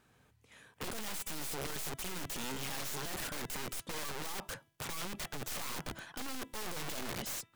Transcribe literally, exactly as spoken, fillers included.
Urbanesti's versatility has led her to explore rock, punk, and trap, among other genres.